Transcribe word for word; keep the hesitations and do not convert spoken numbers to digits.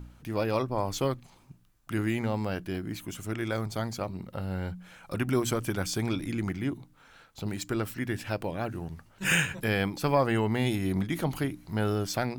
De var i Aalborg, og så blev vi enige om, at øh, vi skulle selvfølgelig lave en sang sammen. Øh, og det blev så til deres single Ild i mit liv, som I spiller flittigt her på radioen. øh, så var vi jo med i Melodi Grand Prix med sangen